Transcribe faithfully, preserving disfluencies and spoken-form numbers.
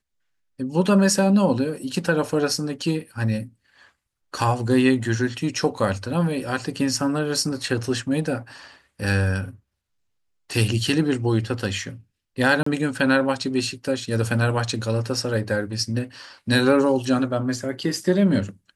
E, bu da mesela ne oluyor? İki taraf arasındaki hani kavgayı, gürültüyü çok artıran ve artık insanlar arasında çatışmayı da e, tehlikeli bir boyuta taşıyor. Yarın bir gün Fenerbahçe Beşiktaş ya da Fenerbahçe Galatasaray derbisinde neler olacağını ben mesela kestiremiyorum.